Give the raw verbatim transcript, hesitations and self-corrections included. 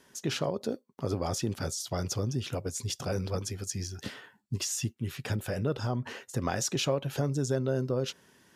geschaute, also war es jedenfalls zweiundzwanzig, ich glaube jetzt nicht dreiundzwanzig, wird sich nicht signifikant verändert haben, ist der meistgeschaute Fernsehsender in Deutschland.